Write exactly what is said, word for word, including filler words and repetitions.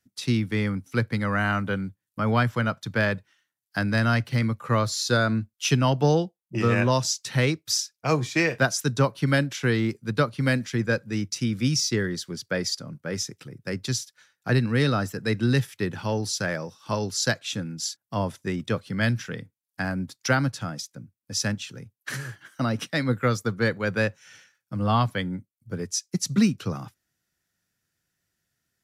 T V and flipping around, and my wife went up to bed, and then I came across um, Chernobyl, yeah. The Lost Tapes. Oh, shit. That's the documentary, the documentary that the T V series was based on, basically. They just, I didn't realize that they'd lifted wholesale, whole sections of the documentary and dramatized them, essentially. And I came across the bit where they're, I'm laughing, but it's it's bleak laugh.